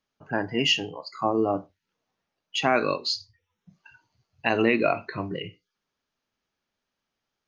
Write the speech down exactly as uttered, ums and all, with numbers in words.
plantation was called the Chagos Aglega Company.